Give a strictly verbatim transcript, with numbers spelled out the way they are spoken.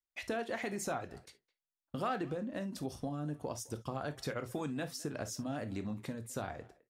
يحتاج أحد يساعدك. غالبا أنت وإخوانك وأصدقائك تعرفون نفس الأسماء اللي ممكن تساعد،